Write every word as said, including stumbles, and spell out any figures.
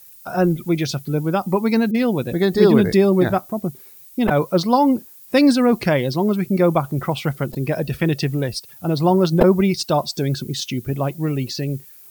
And we just have to live with that. But we're going to deal with it. We're going to deal we're with, gonna deal with yeah. that problem. You know, as long things are okay, as long as we can go back and cross-reference and get a definitive list, and as long as nobody starts doing something stupid like releasing